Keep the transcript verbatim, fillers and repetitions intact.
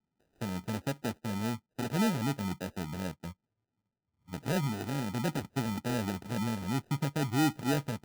Ça l'a fait parce que c'est la première année qu'on est passé de bref. De bref, mais on peut pas partir, on est pas la première année. Si ça fait deux, trois, ça